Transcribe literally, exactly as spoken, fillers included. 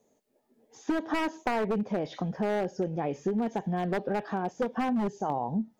เสื้อผ้าสไตล์วินเทจของเธอส่วนใหญ่ซื้อมาจากงานลดราคาเสื้อผ้ามือสอง